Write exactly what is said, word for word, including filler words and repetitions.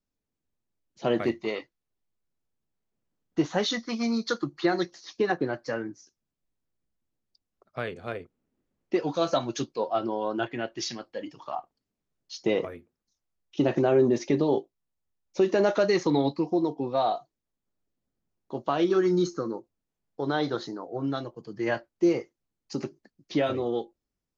されはい。てて、で、最終的にちょっとピアノ弾けなくなっちゃうんです。はい。はい。で、お母さんもちょっと、あの、亡くなってしまったりとかして、はい。弾けなくなるんですけど、そういった中でその男の子が、こう、バイオリニストの同い年の女の子と出会って、ちょっとピアはい。ノを